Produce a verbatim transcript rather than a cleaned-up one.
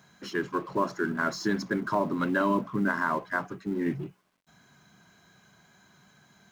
initiatives were clustered and have since been called the Manoa Punahou Catholic Community.